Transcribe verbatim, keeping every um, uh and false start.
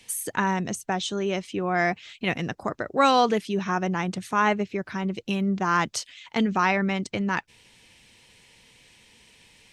um, especially if you're, you know, in the corporate world, if you have a nine to five, if you're kind of in that environment, in that